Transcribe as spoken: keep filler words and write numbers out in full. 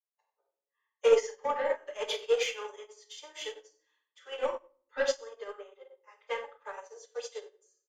A supporter of educational institutions, Tweedle personally donated academic prizes for students.